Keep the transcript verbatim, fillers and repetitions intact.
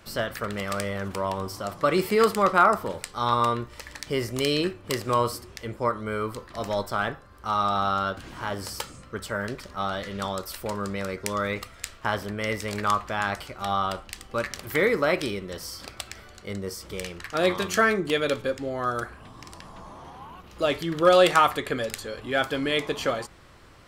set from melee and brawl and stuff, but he feels more powerful. Um, his knee, his most important move of all time, uh, has returned uh, in all its former melee glory. Has amazing knockback, uh, but very laggy in this in this game. I think um, to try and give it a bit more, like, you really have to commit to it. You have to make the choice.